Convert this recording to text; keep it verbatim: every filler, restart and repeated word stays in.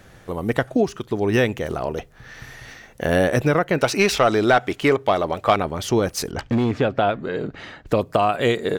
mikä kuusikymmentäluvun Jenkeillä oli. Että ne rakentaisi Israelin läpi kilpailevan kanavan Suezille. Niin, sieltä tota,